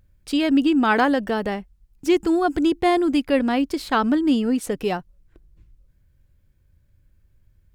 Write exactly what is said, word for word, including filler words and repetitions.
सोचियै मिगी माड़ा लग्गा दा ऐ जे तूं अपनी भैनु दी कड़माई च शामल नेईं होई सकेआ।